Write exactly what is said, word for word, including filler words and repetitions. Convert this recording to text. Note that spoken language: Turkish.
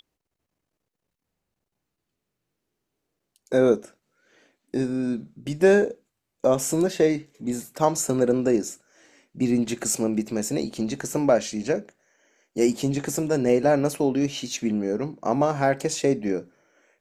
Evet. Ee, bir de aslında şey biz tam sınırındayız. Birinci kısmın bitmesine ikinci kısım başlayacak. Ya ikinci kısımda neyler nasıl oluyor hiç bilmiyorum. Ama herkes şey diyor.